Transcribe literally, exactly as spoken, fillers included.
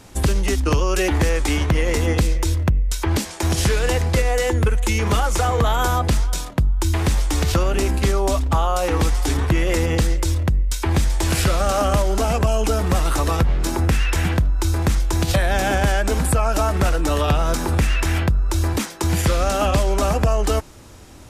Tunjitore kabine Şöhretlerin bir kıyım azalap Toreki o aylık tünge Şaulap aldı mahabat Enim sağanların alat Şaulap aldı